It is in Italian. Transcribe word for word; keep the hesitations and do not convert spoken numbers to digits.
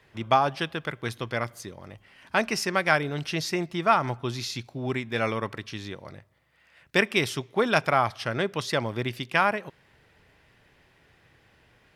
di budget per questa operazione, anche se magari non ci sentivamo così sicuri della loro precisione, perché su quella traccia noi possiamo verificare